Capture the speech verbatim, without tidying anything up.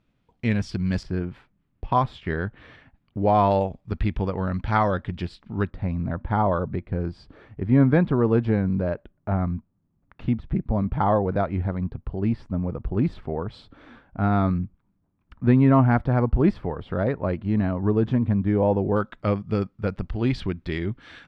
in a submissive posture, while the people that were in power could just retain their power. Because if you invent a religion that um, keeps people in power without you having to police them with a police force, um, then you don't have to have a police force, right? Like, you know, religion can do all the work of the that the police would do.